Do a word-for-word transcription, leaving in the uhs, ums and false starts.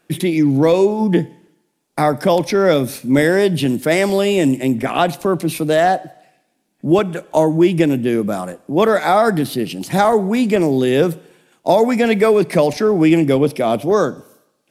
to erode our culture of marriage and family and, and God's purpose for that, what are we going to do about it? What are our decisions? How are we going to live? Are we going to go with culture? Or are we going to go with God's word?